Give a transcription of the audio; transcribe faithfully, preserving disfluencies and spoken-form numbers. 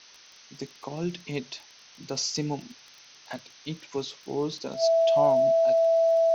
They called it the Simum, and it was worse than a storm.